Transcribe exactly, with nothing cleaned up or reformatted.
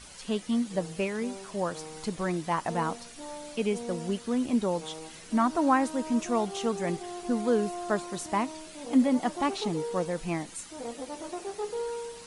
taking the very course to bring that about. It is the weakly indulged, not the wisely controlled children who lose first respect and then affection for their parents.